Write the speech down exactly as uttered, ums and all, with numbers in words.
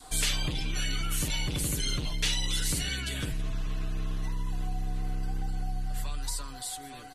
I found this on the sweet.